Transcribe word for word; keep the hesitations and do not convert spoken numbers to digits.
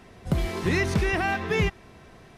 इश्क है